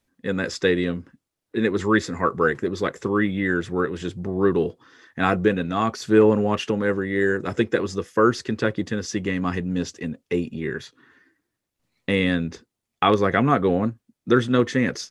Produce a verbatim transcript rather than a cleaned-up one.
in that stadium. And it was recent heartbreak. It was like three years where it was just brutal. And I'd been to Knoxville and watched them every year. I think that was the first Kentucky-Tennessee game I had missed in eight years. And I was like, I'm not going. There's no chance.